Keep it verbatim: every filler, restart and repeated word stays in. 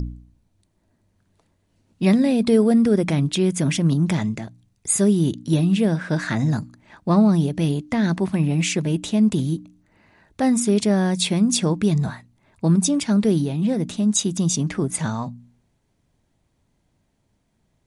人类对温度的感知总是敏感的，所以炎热和寒冷往往也被大部分人视为天敌。伴随着全球变暖，我们经常对炎热的天气进行吐槽。